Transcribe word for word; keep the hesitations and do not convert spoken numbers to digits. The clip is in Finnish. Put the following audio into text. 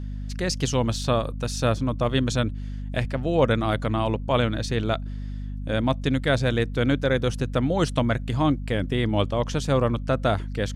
Keski-Suomessa tässä sanotaan viimeisen ehkä vuoden aikana on ollut paljon esillä Matti Nykäseen liittyen nyt erityisesti tämän muistomerkkihankkeen tiimoilta. Onko sä seurannut tätä keskustelua?